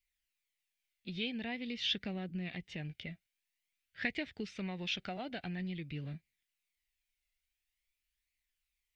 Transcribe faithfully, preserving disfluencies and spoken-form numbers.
Ей нравились шоколадные оттенки, хотя вкус самого шоколада она не любила.